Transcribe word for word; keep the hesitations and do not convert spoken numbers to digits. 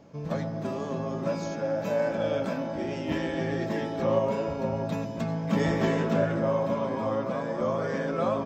হয়তো